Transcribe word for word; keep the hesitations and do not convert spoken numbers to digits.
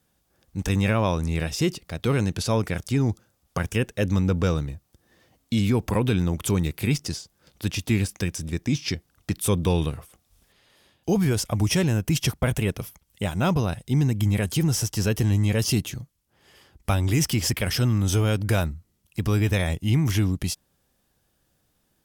натренировала нейросеть, которая написала картину «Портрет Эдмонда Беллами». И ее продали на аукционе Кристис за четыреста тридцать две тысячи пятьсот долларов. Obvious обучали на тысячах портретов, и она была именно генеративно-состязательной нейросетью. По-английски их сокращенно называют ган, и благодаря им в живописи